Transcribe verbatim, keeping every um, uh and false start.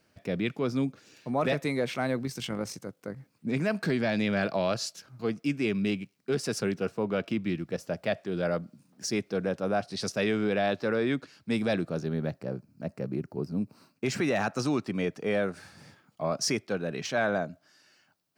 kell birkóznunk. A marketinges de... lányok biztosan veszítettek. Még nem könyvelném el azt, hogy idén még összeszorított foggal kibírjuk ezt a kettő darab széttördelt adást, és aztán jövőre eltöröljük, még velük azért még meg kell, meg kell birkóznunk. És figyelj, hát az ultimate érv a széttördelés ellen